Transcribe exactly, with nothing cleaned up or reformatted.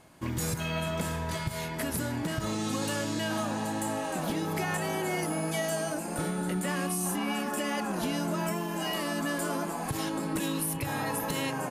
Cause I know what I know, you've got it in you, and I see that you are a winner. Blue skies, they're